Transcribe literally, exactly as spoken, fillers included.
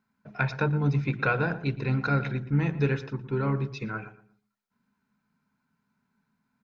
Ha estat modificada i trenca el ritme de l'estructura original.